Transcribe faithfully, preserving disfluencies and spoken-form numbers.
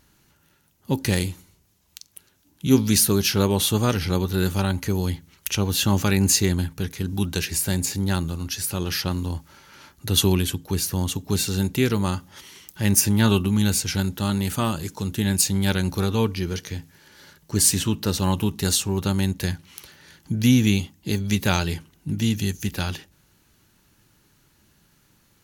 Ok, io ho visto che ce la posso fare, ce la potete fare anche voi, ce la possiamo fare insieme, perché il Buddha ci sta insegnando, non ci sta lasciando da soli su questo, su questo sentiero, ma ha insegnato duemilaseicento anni fa e continua a insegnare ancora ad oggi, perché questi sutta sono tutti assolutamente vivi e vitali, vivi e vitali.